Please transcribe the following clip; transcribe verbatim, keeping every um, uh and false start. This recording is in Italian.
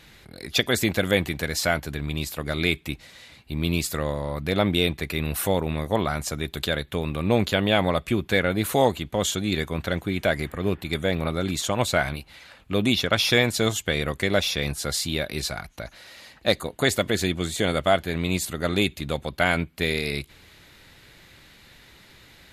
C'è questo intervento interessante del ministro Galletti, il ministro dell'ambiente, che in un forum con l'ANSA ha detto chiaro e tondo: non chiamiamola più terra dei fuochi, posso dire con tranquillità che i prodotti che vengono da lì sono sani, lo dice la scienza e spero che la scienza sia esatta. Ecco, questa presa di posizione da parte del ministro Galletti, dopo tante